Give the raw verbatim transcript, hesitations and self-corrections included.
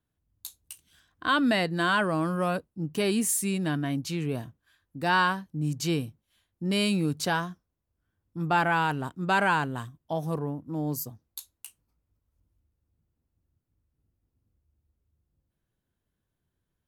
Ahmed na-arọ nrọ nke isi na Naịjirịa gaa Niger na-enyocha mbara ala ọhụrụ n'ụzọ.